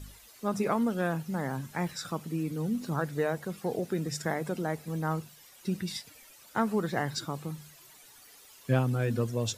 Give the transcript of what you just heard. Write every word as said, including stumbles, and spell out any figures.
Want die andere nou ja, eigenschappen die je noemt, hard werken, voorop in de strijd, dat lijkt me nou typisch aanvoerderseigenschappen. Ja, nee, dat was